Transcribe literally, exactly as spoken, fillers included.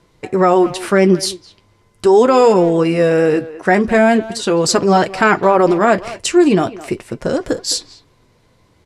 your old friend's daughter or your grandparents or something like that can't ride on the road, it's really not fit for purpose.